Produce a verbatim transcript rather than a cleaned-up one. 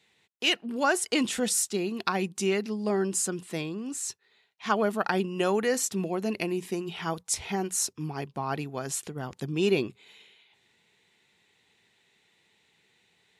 It was interesting. I did learn some things. However, I noticed more than anything how tense my body was throughout the meeting.